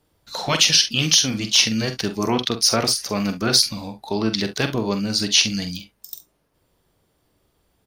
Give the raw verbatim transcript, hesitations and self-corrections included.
Хочеш іншим відчинити ворота Царства Небесного, коли для тебе вони зачинені?